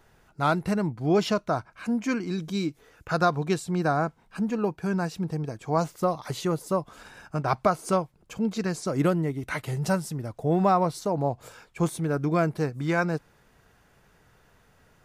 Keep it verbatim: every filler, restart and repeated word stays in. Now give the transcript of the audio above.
나한테는 무엇이었다. 한 줄 일기 받아보겠습니다. 한 줄로 표현하시면 됩니다. 좋았어, 아쉬웠어, 나빴어, 총질했어, 이런 얘기 다 괜찮습니다. 고마웠어, 뭐 좋습니다. 누구한테 미안해